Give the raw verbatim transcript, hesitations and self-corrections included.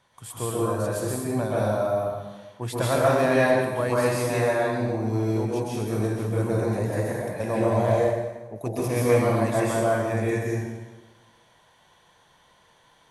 كستور سيستم واشتغلت عليه يعني كويس يعني ويوم شغل في البلد بتاعتك حلوة معايا وكنت فاهم عايش مع الهريتي